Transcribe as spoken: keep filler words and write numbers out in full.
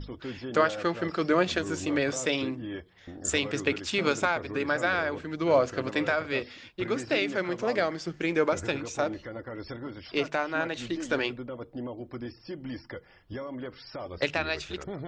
Então acho que foi um filme que eu dei uma chance assim, meio sem, sem perspectiva, sabe? Dei mais, ah, é um filme do Oscar, vou tentar ver. E gostei, foi muito legal, me surpreendeu bastante, sabe? Ele tá na Netflix também. Ele tá na Netflix?